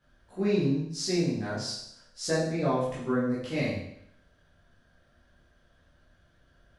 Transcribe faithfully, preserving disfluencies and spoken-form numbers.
Queen, seeing us, sent me off to bring the king.